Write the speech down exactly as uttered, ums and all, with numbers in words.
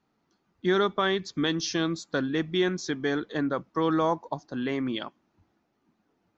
Euripides mentions the Libyan Sibyl in the prologue of the "Lamia".